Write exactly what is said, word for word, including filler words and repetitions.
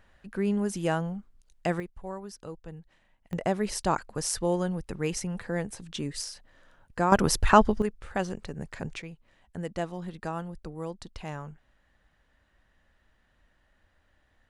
Green was young, every pore was open, and every stalk was swollen with the racing currents of juice. God was palpably present in the country, and the devil had gone with the world to town.